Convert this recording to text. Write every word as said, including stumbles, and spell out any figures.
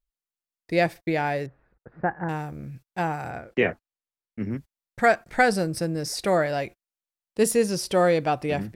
the F B I's um, uh, yeah. mm-hmm. pre- presence in this story. Like, this is a story about the mm-hmm. F B